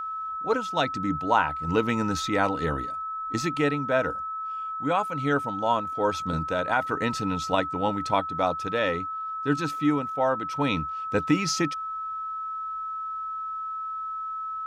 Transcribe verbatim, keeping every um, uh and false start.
What it's like to be black and living in the Seattle area. Is it getting better? We often hear from law enforcement that after incidents like the one we talked about today, they're just few and far between, that these situations